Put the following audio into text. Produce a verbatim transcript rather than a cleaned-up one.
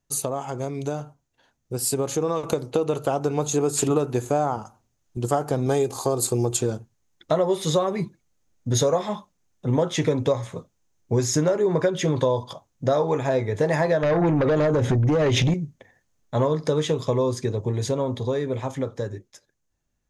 الصراحة جامدة. بس برشلونة كانت تقدر تعدي الماتش ده، بس لولا الدفاع. الدفاع كان ميت خالص في الماتش ده. انا بص يا صاحبي، بصراحة الماتش كان تحفة، والسيناريو ما كانش متوقع. ده اول حاجة. تاني حاجة، انا اول ما جال هدف في الدقيقة عشرين، انا قلت يا باشا خلاص كده، كل سنة وانت طيب، الحفلة ابتدت.